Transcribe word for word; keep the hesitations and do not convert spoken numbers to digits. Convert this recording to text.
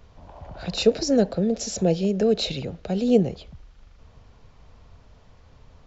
хочу познакомиться с моей дочерью полиной